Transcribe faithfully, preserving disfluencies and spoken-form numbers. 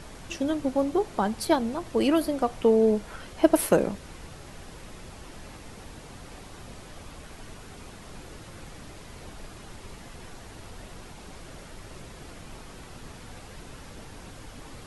주는 부분도 많지 않나? 뭐 이런 생각도 해봤어요.